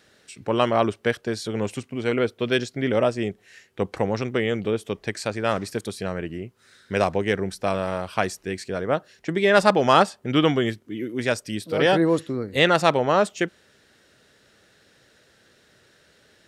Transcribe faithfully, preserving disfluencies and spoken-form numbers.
πολλά μεγάλους παίχτες, γνωστούς που τους έβλεπες τότε και στην τηλεόραση. Το promotion που έγινε τότε στο Texas ήταν απίστευτο στην Αμερική, με τα poker rooms, τα high stakes κτλ. Και πήγε ένας από εμάς, εν τούτο που είναι η ουσιαστική ιστορία, ένας από εμάς και